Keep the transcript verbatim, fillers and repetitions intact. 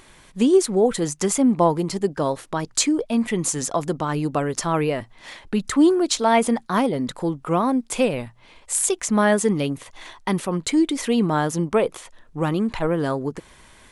These waters disembogue into the Gulf by two entrances of the Bayou Barataria, between which lies an island called Grande Terre, six miles in length and from two to three miles in breadth, running parallel with the